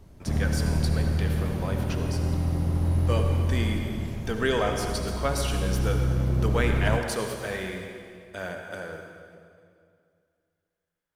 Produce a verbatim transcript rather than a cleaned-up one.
to get someone to make different life choices. But the the real answer to the question is that the way out of a, uh, a